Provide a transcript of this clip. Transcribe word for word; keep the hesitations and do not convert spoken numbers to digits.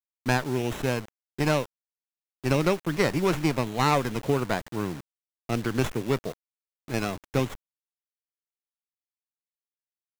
Matt Rhule said, you know, you know, don't forget, he wasn't even allowed in the quarterback room under Mister Whipple. You know, don't